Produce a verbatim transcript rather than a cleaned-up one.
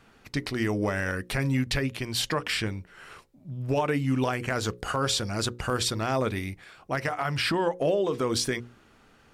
Practically aware? Can you take instruction? What are you like as a person, as a personality? Like, I'm sure all of those things